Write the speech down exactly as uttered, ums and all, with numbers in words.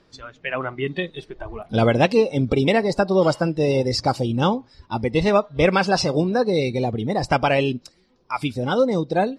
Se espera un ambiente espectacular. La verdad que en primera, que está todo bastante descafeinado, apetece ver más la segunda que, que la primera. Hasta para el aficionado neutral